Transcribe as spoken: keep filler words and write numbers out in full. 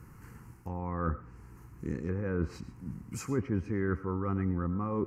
are, it has switches here for running remote